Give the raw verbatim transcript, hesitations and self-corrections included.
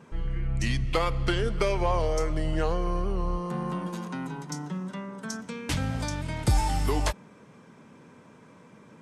ईदां ते दवालियां